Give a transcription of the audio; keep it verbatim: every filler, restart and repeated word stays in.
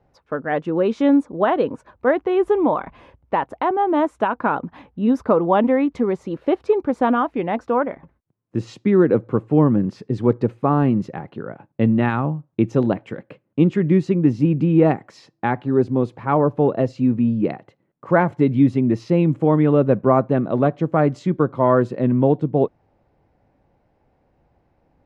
for graduations, weddings, birthdays, and more. That's M M S dot com. Use code WONDERY to receive fifteen percent off your next order. The spirit of performance is what defines Acura, and now it's electric. Introducing the Z D X, Acura's most powerful S U V yet. Crafted using the same formula that brought them electrified supercars and multiple